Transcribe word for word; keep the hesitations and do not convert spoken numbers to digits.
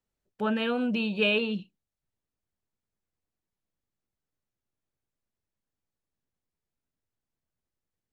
Poner un D J.